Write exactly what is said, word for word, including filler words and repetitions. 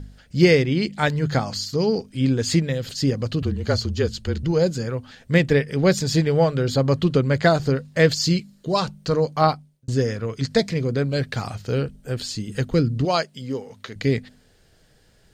Ieri a Newcastle il Sydney F C ha battuto il Newcastle Jets per due a zero, mentre il Western Sydney Wanderers ha battuto il Macarthur F C quattro a zero. Il tecnico del Macarthur F C è quel Dwight Yorke che